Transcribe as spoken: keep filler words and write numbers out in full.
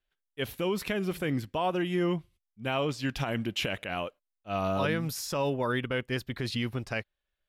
if those kinds of things bother you, now's your time to check out. Um, I am so worried about this because you've been texting